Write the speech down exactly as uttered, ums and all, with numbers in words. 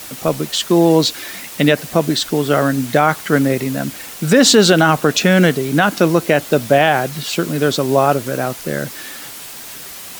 the public schools, and yet the public schools are indoctrinating them. This is an opportunity not to look at the bad. Certainly there's a lot of it out there.